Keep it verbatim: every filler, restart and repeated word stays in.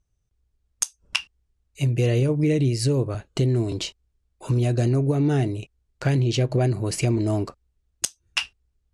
Embeera y'obwire ah'eizooba tinungi. Omuyaga n'ogw'amaani kandi nihaija kuba nihoosya munonga.